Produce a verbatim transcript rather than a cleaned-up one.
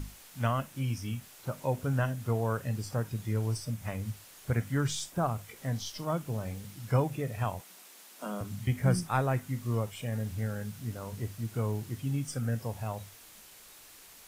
not easy to open that door and to start to deal with some pain. But if you're stuck and struggling, go get help. Um, because mm-hmm. I, like you, grew up, Shannon, here, and, you know, if you go, if you need some mental health,